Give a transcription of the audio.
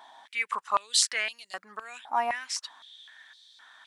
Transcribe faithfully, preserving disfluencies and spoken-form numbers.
Do you propose staying in Edinburgh? I asked.